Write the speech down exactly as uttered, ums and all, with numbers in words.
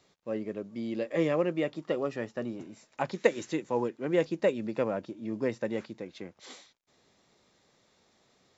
what you gonna be like, eh I wanna be architect, what should I study? It's, architect is straightforward. Maybe architect you become a archi~ you go and study architecture.